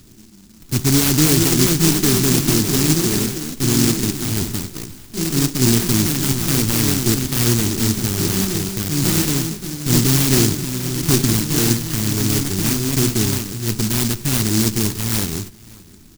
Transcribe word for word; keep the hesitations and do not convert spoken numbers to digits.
And so the idea is that we take the ability of granted and then make it add something. And that's what we're looking at as part of our group training into our long-term practice. And that is taking a third kind of making, taking what the Bible taught and making it ours.